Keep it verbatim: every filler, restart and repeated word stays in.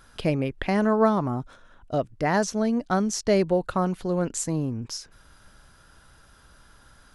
came a panorama of dazzling, unstable confluent scenes.